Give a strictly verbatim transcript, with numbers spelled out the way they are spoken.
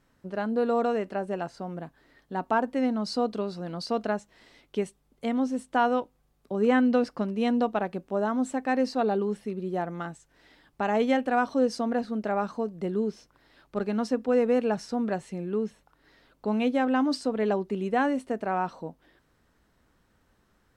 encontrando el oro detrás de la sombra. La parte de nosotros o de nosotras que est- hemos estado odiando, escondiendo para que podamos sacar eso a la luz y brillar más. Para ella el trabajo de sombra es un trabajo de luz, porque no se puede ver las sombras sin luz. Con ella hablamos sobre la utilidad de este trabajo.